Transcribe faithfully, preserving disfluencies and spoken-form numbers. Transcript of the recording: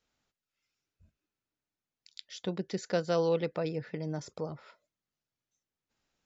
чтобы ты сказал оле поехали на сплав